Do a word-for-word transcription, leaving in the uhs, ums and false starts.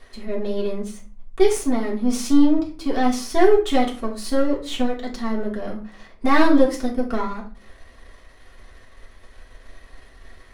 to her maidens, "This man, who seemed to us so dreadful so short a time ago, now looks like a god.